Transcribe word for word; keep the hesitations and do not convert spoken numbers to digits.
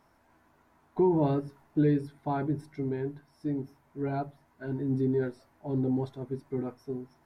Kovacs plays five instruments, sings, raps, and engineers on most of his productions.